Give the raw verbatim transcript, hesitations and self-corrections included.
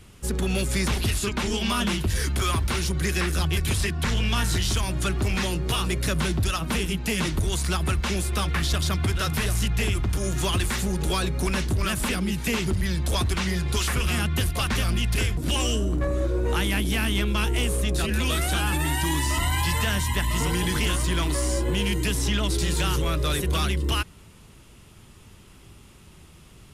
C'est pour mon fils, pour qu'il secours ma vie. Peu à peu j'oublierai le rap et tous ces tours de magie. Les gens veulent qu'on mente pas, mais crèvent l'œil de la vérité. Les grosses larves veulent qu'on se tape, ils cherchent un peu d'adversité. Le pouvoir, les foudroies, ils connaîtront l'infirmité. deux mille trois, deux mille deux, je ferai un test paternité. Wow. Aïe aïe aïe, M A S c'est du lourd ça. deux mille douze. Putain, j'espère qu'ils ont minute de silence. Minute de silence, les gars. C'est dans les bacs.